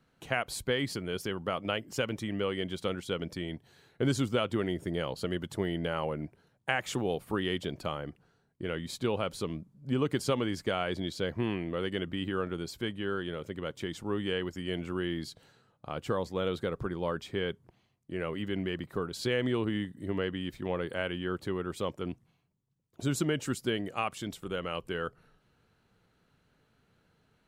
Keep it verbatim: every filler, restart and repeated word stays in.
cap space in this. They were about seventeen million dollars, just under seventeen, and this was without doing anything else. I mean, between now and actual free agent time, you know, you still have some. You look at some of these guys and you say, "Hmm, are they going to be here under this figure?" You know, think about Chase Rouillet with the injuries. Uh, Charles Leno's got a pretty large hit. You know, even maybe Curtis Samuel, who who maybe if you want to add a year to it or something. So there's some interesting options for them out there.